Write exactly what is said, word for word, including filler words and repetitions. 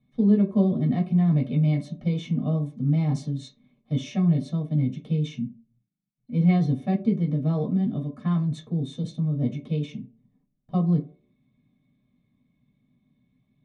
Political and economic emancipation of the masses has shown itself in education. It has affected the development of a common school system of education. Public